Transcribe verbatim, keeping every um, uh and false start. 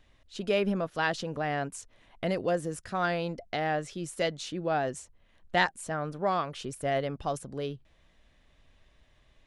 She gave him a flashing glance, and it was as kind as he said she was. "That sounds wrong," she said impulsively.